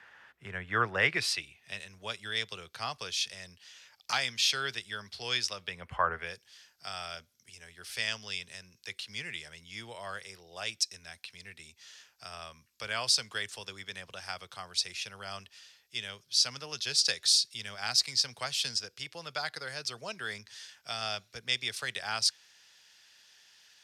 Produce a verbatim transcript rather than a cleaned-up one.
you know, your legacy and, and what you're able to accomplish. And I am sure that your employees love being a part of it. Uh, you know, your family and, and the community. I mean, you are a light in that community. Um, but I also am grateful that we've been able to have a conversation around, you know, some of the logistics, you know, asking some questions that people in the back of their heads are wondering, uh, but maybe afraid to ask.